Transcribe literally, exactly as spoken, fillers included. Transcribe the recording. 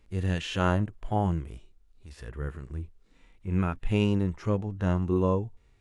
"It has shined upon me," he said reverently, "in my pain and trouble down below.